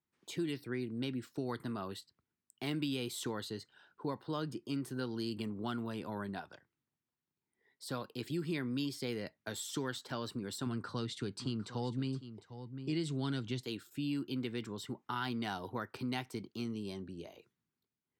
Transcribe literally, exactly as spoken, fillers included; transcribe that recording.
two to three, maybe four at the most, N B A sources who are plugged into the league in one way or another. So if you hear me say that a source tells me or someone close to a team told me, team told me, it is one of just a few individuals who I know who are connected in the N B A.